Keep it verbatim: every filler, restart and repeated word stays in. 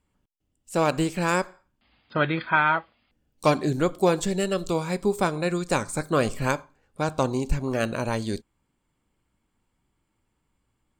สวัสดีครับสวัสดีครับก่อนอื่นรบกวนช่วยแนะนำตัวให้ผู้ฟังได้รู้จักสักหน่อยครับว่าตอนนี้ทำงานอะไรอยู่